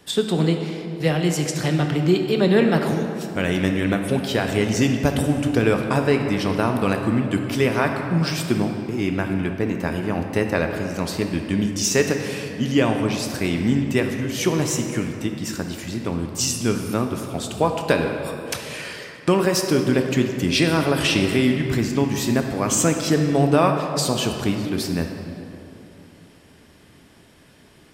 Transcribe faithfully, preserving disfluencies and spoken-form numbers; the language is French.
se tourner vers les extrêmes, a plaidé Emmanuel Macron. Voilà, Emmanuel Macron qui a réalisé une patrouille tout à l'heure avec des gendarmes dans la commune de Clairac où justement et Marine Le Pen est arrivée en tête à la présidentielle de deux mille dix-sept. Il y a enregistré une interview sur la sécurité qui sera diffusée dans le dix-neuf vingt de France trois tout à l'heure. Dans le reste de l'actualité, Gérard Larcher réélu président du Sénat pour un cinquième mandat. Sans surprise, le Sénat